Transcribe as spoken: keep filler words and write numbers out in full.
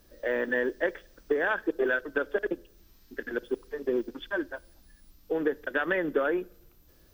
en el ex peaje de la ruta seis, entre los suplentes de Cruz Alta, un destacamento ahí,